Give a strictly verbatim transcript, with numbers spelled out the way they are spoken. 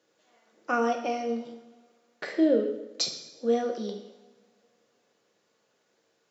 I am Kurt Willie.